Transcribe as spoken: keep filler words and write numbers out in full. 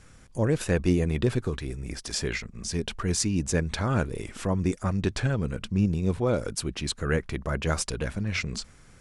Or if there be any difficulty in these decisions, it proceeds entirely from the undeterminate meaning of words, which is corrected by juster definitions.